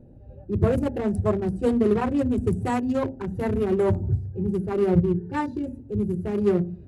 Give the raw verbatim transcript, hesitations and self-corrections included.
Y por esa transformación del barrio es necesario hacer realojos, es necesario abrir calles, es necesario